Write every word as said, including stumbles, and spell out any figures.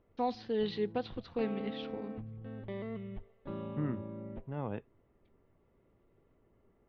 Je pense, euh, j'ai pas trop trop aimé, je trouve. Hmm. Ah ouais.